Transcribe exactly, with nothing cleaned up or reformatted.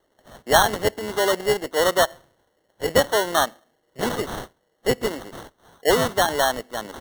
Yani hepimiz olabilirdik. Orada hedef olunan biziz. Hepimiziz. O yüzden lanetlenmiş.